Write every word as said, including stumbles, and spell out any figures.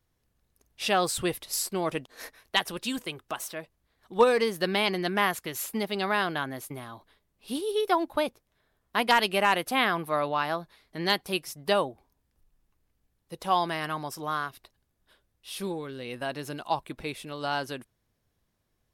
Shel Swift snorted. That's what you think, Buster. Word is the man in the mask is sniffing around on this now. He, he don't quit. I gotta get out of town for a while, and that takes dough. The tall man almost laughed. Surely that is an occupational hazard.